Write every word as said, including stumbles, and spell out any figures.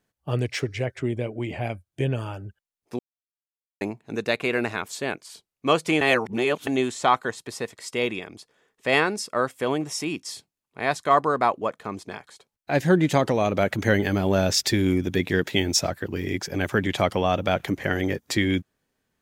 on the trajectory that we have been on. In the decade and a half since. Most teams are new soccer-specific stadiums. Fans are filling the seats. I asked Garber about what comes next. I've heard you talk a lot about comparing M L S to the big European soccer leagues, and I've heard you talk a lot about comparing it to